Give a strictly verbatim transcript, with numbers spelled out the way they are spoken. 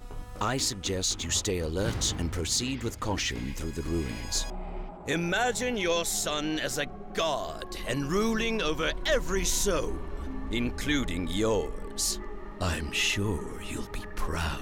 I suggest you stay alert and proceed with caution through the ruins. Imagine your son as a god and ruling over every soul, including yours. I'm sure you'll be proud.